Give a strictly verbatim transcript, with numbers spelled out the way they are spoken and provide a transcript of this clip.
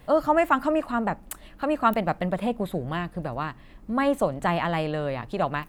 เออเขาไม่ฟังเขามีความแบบเขามีความเป็นแบบเป็นประเทศกูสูงมากคือแบบว่าไม่สนใจอะไรเลยอ่ะคิดออกไหม